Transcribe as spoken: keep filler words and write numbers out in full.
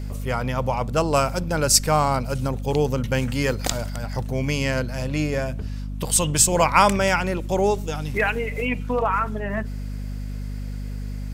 يعني أبو عبد الله عندنا الإسكان، عندنا القروض البنكية الحكومية الأهلية، تقصد بصورة عامة يعني القروض يعني؟ يعني إيه بصورة عامة